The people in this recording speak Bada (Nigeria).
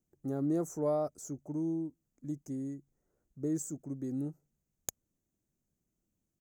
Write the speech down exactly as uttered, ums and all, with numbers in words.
Nyamia fua sukuru like bei sukuru benu.